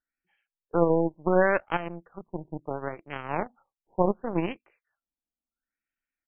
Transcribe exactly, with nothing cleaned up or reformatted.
is where I'm coaching people right now, twice a week.